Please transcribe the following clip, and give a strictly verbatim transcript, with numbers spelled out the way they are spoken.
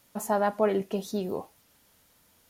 pasada por el quejigo.